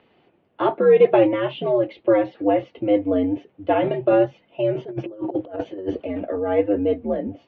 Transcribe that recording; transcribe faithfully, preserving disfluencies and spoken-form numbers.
Operated by National Express West Midlands, Diamond Bus, Hanson's Local Buses, and Arriva Midlands.